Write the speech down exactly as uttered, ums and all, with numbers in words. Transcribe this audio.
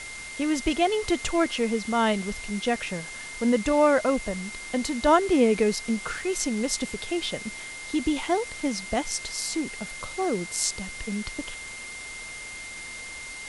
He was beginning to torture his mind with conjecture when the door opened, and to Don Diego's increasing mystification, he beheld his best suit of clothes step into the kitchen.